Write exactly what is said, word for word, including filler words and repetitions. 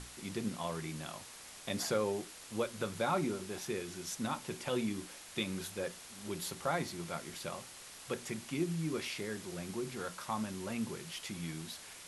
that you didn't already know. And so what the value of this is, is not to tell you things that would surprise you about yourself, but to give you a shared language or a common language to use